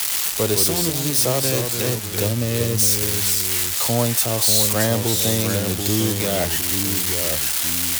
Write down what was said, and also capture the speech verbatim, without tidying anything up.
But as soon as we saw that, that dumbass coin toss scramble thing and the dude got